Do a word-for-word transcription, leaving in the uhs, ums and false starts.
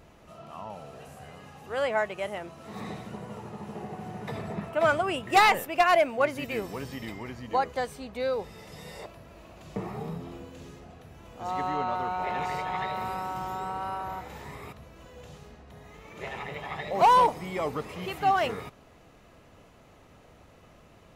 No. Really hard to get him. Come on, Louis. Yes, we got him. What, what does he do? do? What does he do? What does he do? What does he do? Does he uh, give you another bonus? Uh, oh, oh! The uh, repeat Keep feature. going.